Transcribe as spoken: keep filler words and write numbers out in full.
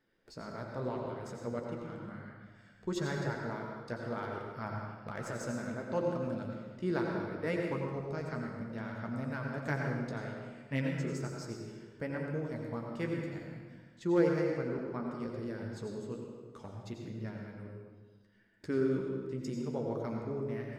สหรัฐตลอดหลายศตวรรษที่ผ่านมาผู้ชายจากหลายจากหลายหลายศาสนาและต้นกำเนิดที่หลากหลายได้ค้นพบถ้อยคำแห่งปัญญาคำแนะนำและการดลใจในหนังสือศักดิ์สิทธิ์เป็นน้ำพุแห่งความเข้มแข็งช่วยให้บรรลุความทะเยอทะยานสูงสุดของจิตวิญญาณมนุษย์คือจริงๆเขาบอกว่าคำพูดนี้